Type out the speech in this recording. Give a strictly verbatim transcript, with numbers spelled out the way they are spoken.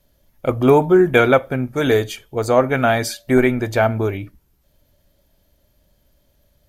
A Global Development Village was organized during the Jamboree.